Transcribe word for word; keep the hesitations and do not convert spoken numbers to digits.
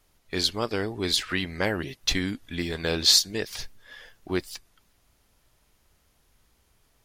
His mother was remarried to Lionel Smith, with